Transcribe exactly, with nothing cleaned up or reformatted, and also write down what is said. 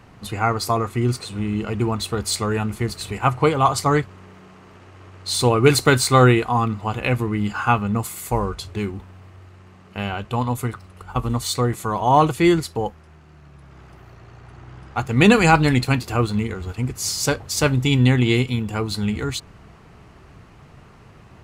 once we harvest all our fields, because we I do want to spread slurry on the fields because we have quite a lot of slurry. So I will spread slurry on whatever we have enough for to do. Uh, I don't know if we have enough slurry for all the fields, but at the minute we have nearly twenty thousand litres. I think it's seventeen, nearly eighteen thousand litres.